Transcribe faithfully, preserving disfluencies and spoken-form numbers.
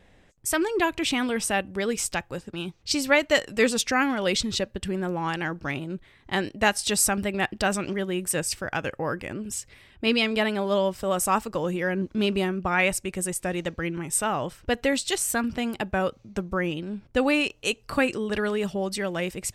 Something Doctor Chandler said really stuck with me. She's right that there's a strong relationship between the law and our brain, and that's just something that doesn't really exist for other organs. Maybe I'm getting a little philosophical here, and maybe I'm biased because I study the brain myself, but there's just something about the brain, the way it quite literally holds your life